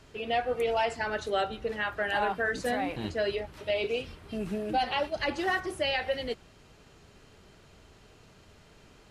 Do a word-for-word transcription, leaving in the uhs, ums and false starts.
You never realize how much love you can have for another oh, person right. until you have a baby. Mm-hmm. But I, I do have to say, I've been in a